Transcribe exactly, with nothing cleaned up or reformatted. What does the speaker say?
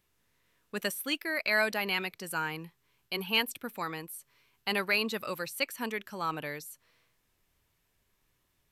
With a sleeker aerodynamic design, enhanced performance, and a range of over six hundred kilometers,